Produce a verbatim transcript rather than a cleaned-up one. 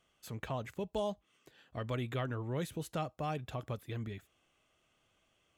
some college football. Our buddy Gardner Royce will stop by to talk about the N B A